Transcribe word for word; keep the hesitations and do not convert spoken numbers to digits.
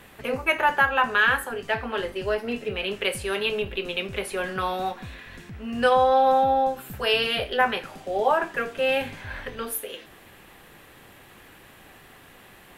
Tengo que tratarla más, ahorita como les digo es mi primera impresión y en mi primera impresión no, no fue la mejor, creo que, no sé.